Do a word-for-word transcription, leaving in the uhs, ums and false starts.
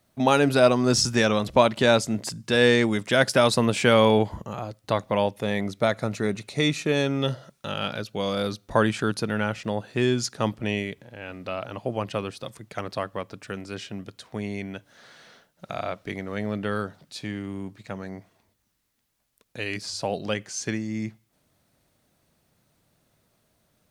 My name's Adam. This is the Out of Bounds Podcast, and today we have Jack Stouse on the show uh, to talk about all things backcountry education, uh, as well as Party Shirts International, his company, and uh, and a whole bunch of other stuff. We kind of talk about the transition between uh, being a New Englander to becoming a Salt Lake City